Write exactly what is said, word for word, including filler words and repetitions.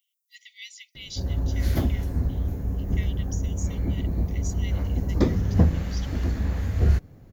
With the resignation of Jack Campbell, he found himself somewhat isolated in the Carrollton newsroom.